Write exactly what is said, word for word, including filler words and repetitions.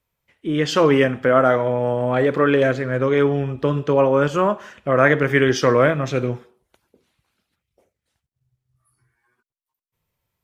Y eso bien, pero ahora como haya problemas y me toque un tonto o algo de eso, la verdad que prefiero ir solo, ¿eh? No sé tú.